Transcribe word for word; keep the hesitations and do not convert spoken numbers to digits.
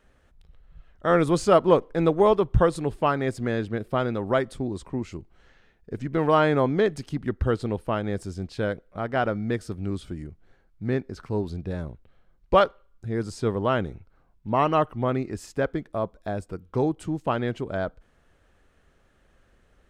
Earners, what's up? Look, in the world of personal finance management, finding the right tool is crucial. If you've been relying on Mint to keep your personal finances in check, I got a mix of news for you. Mint is closing down. But here's a silver lining. Monarch Money is stepping up as the go-to financial app